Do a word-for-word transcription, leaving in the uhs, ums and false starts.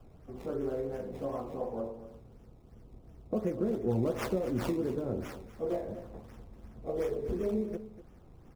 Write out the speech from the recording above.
circulating it and so on and so forth. Okay, great. Well, let's start and see what it does. Okay. Okay, today